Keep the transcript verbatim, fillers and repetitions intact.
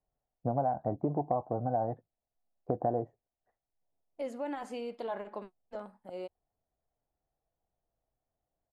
no me la- el tiempo para podérmela ver. ¿Qué tal es? Es buena, sí, te la recomiendo. Eh,